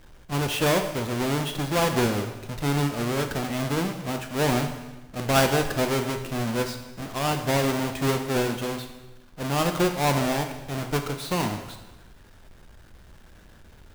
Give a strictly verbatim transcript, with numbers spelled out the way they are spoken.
On a shelf was arranged his library, containing a work on angling, much worn, a Bible covered with canvas, an odd volume or two of Virgil's, a nautical almanac, and a book of songs.